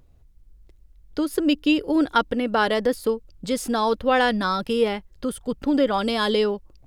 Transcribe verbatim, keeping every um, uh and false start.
तुस मिकी हून अपने बारै दस्सो जे सनाओ थुआढ़ा नांऽ केह् ऐ तुस कुत्थूं दे रौह्‌ने आह्‌ले ओ